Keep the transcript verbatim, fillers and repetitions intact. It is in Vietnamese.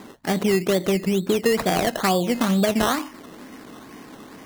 à, thì, thì, thì, thì, thì tôi sẽ thầu cái phần bên đó.